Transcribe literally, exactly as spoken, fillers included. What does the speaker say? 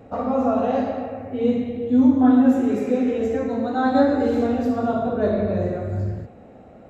अब पास आ रहा है ए क्यूब माइनस ए स्क्वायर, ए स्क्वायर कॉमन आ गया तो ए माइनस वन आपका ब्रैकेट रहेगा।